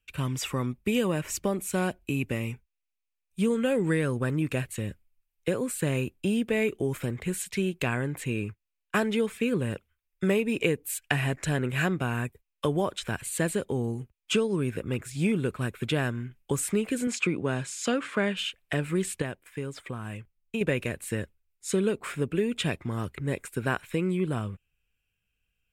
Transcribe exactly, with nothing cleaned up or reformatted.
comes from B O F sponsor eBay. You'll know real when you get it. It'll say eBay Authenticity Guarantee. And you'll feel it. Maybe it's a head-turning handbag, a watch that says it all, jewelry that makes you look like the gem, or sneakers and streetwear so fresh every step feels fly. eBay gets it. So look for the blue check mark next to that thing you love.